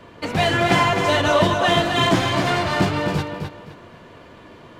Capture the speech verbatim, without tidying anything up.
It's been